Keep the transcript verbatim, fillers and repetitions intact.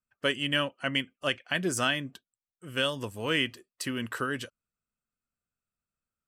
But, you know, I mean, like, I designed Veil the Void to encourage